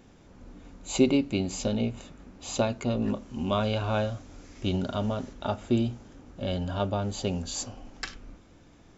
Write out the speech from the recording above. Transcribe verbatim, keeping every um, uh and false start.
Sidek Bin Saniff Shaikh Yahya Bin Ahmed Afifi and Harbans Sings